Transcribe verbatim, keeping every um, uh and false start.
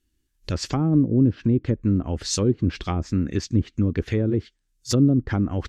Das Fahren ohne Schneeketten auf solchen Straßen ist nicht nur gefährlich, sondern kann auch